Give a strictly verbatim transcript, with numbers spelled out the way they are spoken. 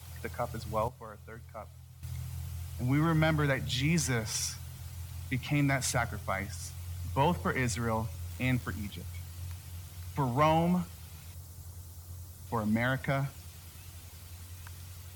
the cup as well for our third cup. And we remember that Jesus became that sacrifice, both for Israel and for Egypt, for Rome, for America,